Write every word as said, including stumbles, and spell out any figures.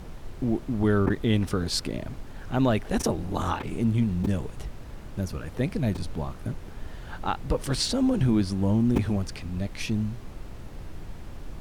w- we're in for a scam. I'm like, that's a lie, and you know it. That's what I think, and I just block them. Uh, but for someone who is lonely, who wants connection,